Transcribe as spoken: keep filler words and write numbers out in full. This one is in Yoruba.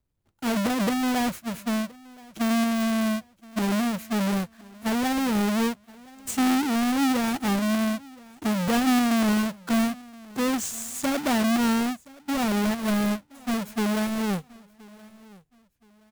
Agbádá ńlá funfun kí ni pẹ̀lú fìlà aláwọ̀ ewé tí wọ́n ya àwọn ìdánimọ̀ kan tó sábà máa ń wà lára fìlà rẹ̀.